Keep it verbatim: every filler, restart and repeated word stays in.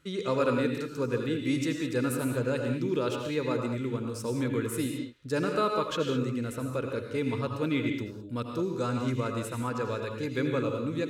ಅವರ ನೇತೃತ್ವದಲ್ಲಿ ಬಿಜೆಪಿ ಜನಸಂಘದ ಹಿಂದೂ ರಾಷ್ಟ್ರೀಯವಾದಿ ನಿಲುವನ್ನು ಸೌಮ್ಯಗೊಳಿಸಿ ಜನತಾ ಪಕ್ಷದೊಂದಿಗಿನ ಸಂಪರ್ಕಕ್ಕೆ ಮಹತ್ವ ನೀಡಿತು ಮತ್ತು ಗಾಂಧಿವಾದಿ ಸಮಾಜವಾದಕ್ಕೆ ಬೆಂಬಲವನ್ನು ವ್ಯಕ್ತಪಡಿಸಿತು.